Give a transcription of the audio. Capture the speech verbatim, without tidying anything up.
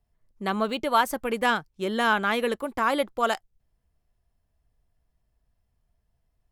நம்ம வீட்டு வாசப்படி தான் எல்லா நாய்களுக்கும் டாய்லெட் போல.